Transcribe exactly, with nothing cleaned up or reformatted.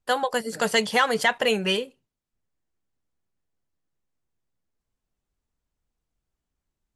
Tão bom que a gente consegue realmente aprender.